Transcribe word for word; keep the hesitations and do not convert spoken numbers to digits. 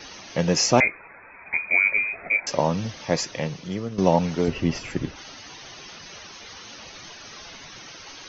and the site it's on has an even longer history.